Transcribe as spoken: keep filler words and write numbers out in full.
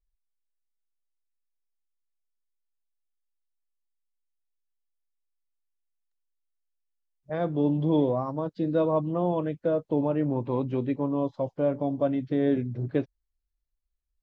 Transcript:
হ্যাঁ বন্ধু, আমার চিন্তা ভাবনাও অনেকটা তোমারই মতো। যদি কোনো সফটওয়্যার কোম্পানিতে ঢুকে